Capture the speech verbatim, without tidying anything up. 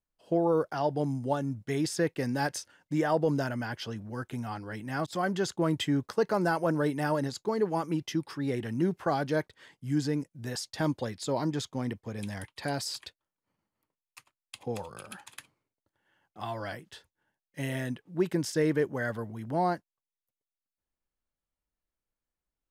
Horror Album one Basic, and that's the album that I'm actually working on right now. So I'm just going to click on that one right now, and it's going to want me to create a new project using this template. So I'm just going to put in there test horror. All right. And we can save it wherever we want.